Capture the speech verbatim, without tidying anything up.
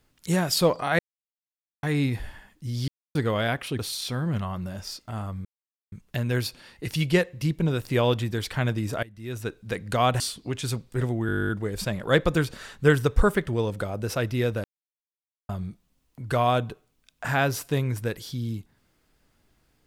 Yeah. So I, I, years ago, I actually did a sermon on this. Um, and there's, if you get deep into the theology, there's kind of these ideas that, that God has, which is a bit of a weird way of saying it, right? But there's, there's the perfect will of God, this idea that, um, God has things that he